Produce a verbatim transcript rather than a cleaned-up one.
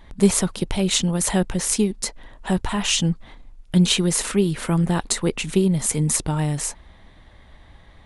This occupation was her pursuit, her passion, and she was free from that which Venus inspires.